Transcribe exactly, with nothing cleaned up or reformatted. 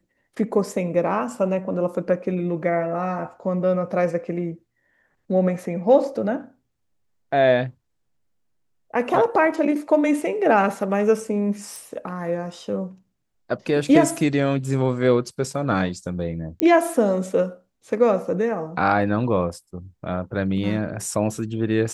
ficou sem graça, né? Quando ela foi para aquele lugar lá, ficou andando atrás daquele um homem sem rosto, né? É. Aquela parte ali ficou meio sem graça, mas assim, s- ai, eu acho. É porque eu acho que E a, eles queriam desenvolver outros personagens também, né? e a Sansa? Você gosta dela? Ai, não gosto. Ah, pra mim, Ah, a Sonsa deveria